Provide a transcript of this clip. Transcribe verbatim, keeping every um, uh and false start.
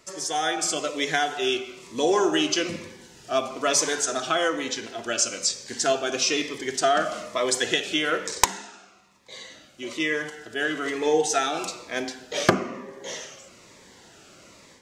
Designed so that we have a lower region of resonance and a higher region of resonance. You can tell by the shape of the guitar. If I was to hit here, you hear a very, very low sound, and